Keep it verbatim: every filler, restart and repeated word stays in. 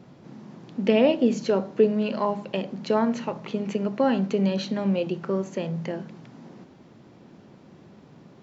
Derek is dropping me off at Johns Hopkins Singapore International Medical Centre